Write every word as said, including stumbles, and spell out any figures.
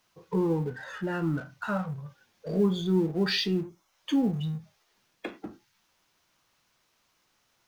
ondes, flammes, arbres, roseaux, rochers, tout vit.